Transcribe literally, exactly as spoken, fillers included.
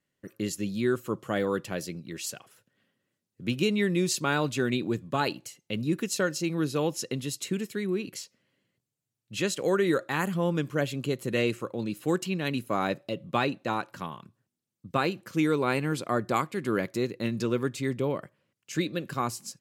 is the year for prioritizing yourself. Begin your new smile journey with Byte, and you could start seeing results in just two to three weeks. Just order your at-home impression kit today for only fourteen ninety-five at byte dot com. Byte clear liners are doctor-directed and delivered to your door. Treatment costs